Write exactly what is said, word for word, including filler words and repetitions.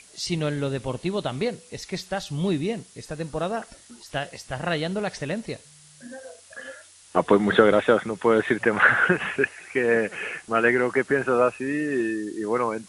sino en lo deportivo también. Es que estás muy bien. Esta temporada está, estás rayando la excelencia. Ah, pues muchas gracias, no puedo decirte más. Es que me alegro que piensas así y, y bueno,